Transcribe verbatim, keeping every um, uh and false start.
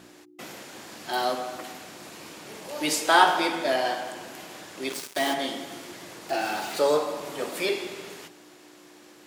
Uh, we start with uh, with standing. Uh, so your feet